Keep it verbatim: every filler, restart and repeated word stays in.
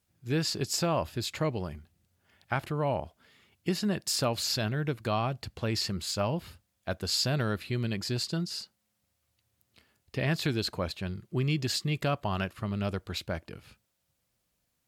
This itself is troubling. After all, isn't it self-centered of God to place Himself at the center of human existence? To answer this question, we need to sneak up on it from another perspective.